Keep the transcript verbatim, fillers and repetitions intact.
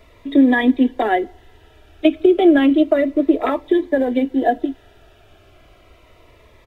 to ninety-five. sixty ਤੇ ninety-five ਤੁਸੀਂ ਆਪ ਚੂਜ਼ ਕਰੋਗੇ ਕਿ ਅਸੀਂ